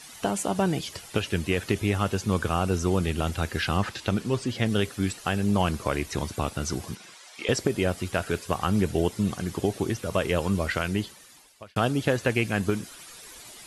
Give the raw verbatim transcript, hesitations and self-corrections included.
das aber nicht. Das stimmt, die F D P hat es nur gerade so in den Landtag geschafft. Damit muss sich Hendrik Wüst einen neuen Koalitionspartner suchen. Die S P D hat sich dafür zwar angeboten, eine GroKo ist aber eher unwahrscheinlich. Wahrscheinlicher ist dagegen ein Bündnis